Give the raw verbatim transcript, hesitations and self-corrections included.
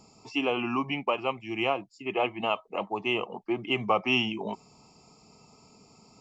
aussi le lobbying, par exemple, du Real. Si le Real venait à remporter, on peut Mbappé, on